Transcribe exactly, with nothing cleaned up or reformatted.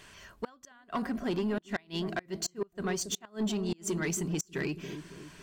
Well done on completing your training over two of the most challenging years in recent history.